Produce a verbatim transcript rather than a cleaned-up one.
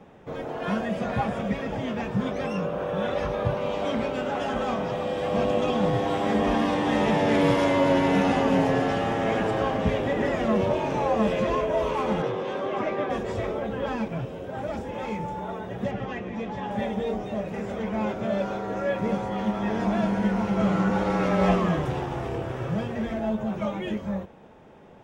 And it's a possibility that he can lap even another round. But no, it will not be anything. It's completed here. Oh, Jaguar taking a checkered flag. First place. Definitely the champion will for disregard this eleven. When they are out of article.